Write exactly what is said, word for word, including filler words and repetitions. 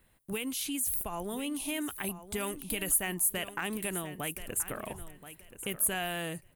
when she's following him, I don't get a sense that I'm gonna like this girl. It's a